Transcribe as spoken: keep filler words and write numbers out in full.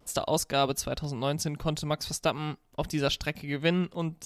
Letzte Ausgabe zwanzig neunzehn konnte Max Verstappen auf dieser Strecke gewinnen und